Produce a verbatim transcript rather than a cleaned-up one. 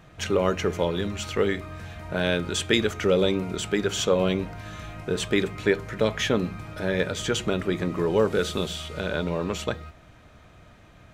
to larger volumes through uh, the speed of drilling, the speed of sowing, the speed of plate production. Uh, it's just meant we can grow our business uh, enormously.